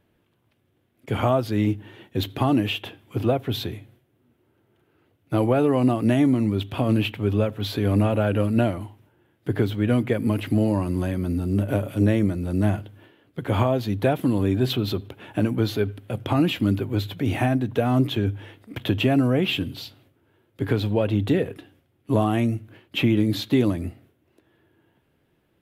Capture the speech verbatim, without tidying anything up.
Gehazi is punished with leprosy. Now, whether or not Naaman was punished with leprosy or not, I don't know, because we don't get much more on Naaman than, uh, Naaman than that. But Gehazi, definitely, this was a, and it was a, a punishment that was to be handed down to, to generations because of what he did, lying, cheating, stealing.